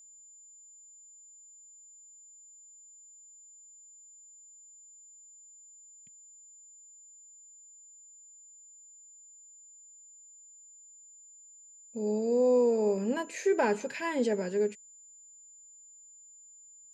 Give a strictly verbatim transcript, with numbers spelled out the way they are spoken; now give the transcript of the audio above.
哦，那去吧，去看一下吧，这个。